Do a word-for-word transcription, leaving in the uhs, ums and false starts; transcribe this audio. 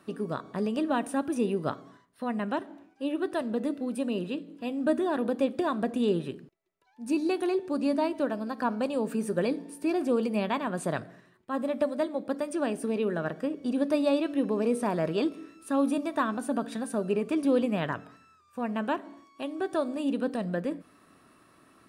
വിളിക്കുക അല്ലെങ്കിൽ വാട്സാപ്പ് ചെയ്യുക. ഫോൺ നമ്പർ എഴുപത്തൊൻപത് പൂജ്യം ഏഴ് എൺപത് അറുപത്തെട്ട് അമ്പത്തിയേഴ്. ജില്ലകളിൽ പുതിയതായി തുടങ്ങുന്ന കമ്പനി ഓഫീസുകളിൽ സ്ഥിര ജോലി നേടാൻ അവസരം. പതിനെട്ട് മുതൽ മുപ്പത്തഞ്ച് വയസ്സുവരെയുള്ളവർക്ക് ഇരുപത്തയ്യായിരം രൂപ വരെ സാലറിയിൽ സൗജന്യ താമസ ഭക്ഷണ സൗകര്യത്തിൽ ജോലി നേടാം. ഫോൺ നമ്പർ എൺപത്തൊന്ന് ഇരുപത്തൊൻപത്